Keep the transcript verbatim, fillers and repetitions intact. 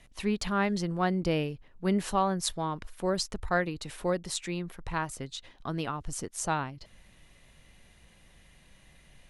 Three times in one day, Windfall and Swamp forced the party to ford the stream for passage on the opposite side.